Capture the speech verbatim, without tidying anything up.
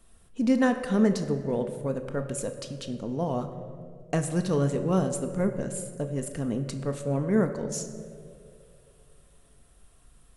He did not come into the world for the purpose of teaching the law, as little as it was the purpose of his coming to perform miracles.